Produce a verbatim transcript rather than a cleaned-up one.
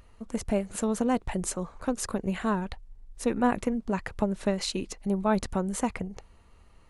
This pencil was a lead pencil, consequently hard, so it marked in black upon the first sheet and in white upon the second.